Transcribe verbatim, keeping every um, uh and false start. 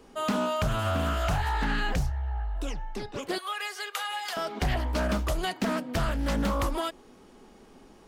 Tengo reservado el hotel, pero con estas ganas no vamos.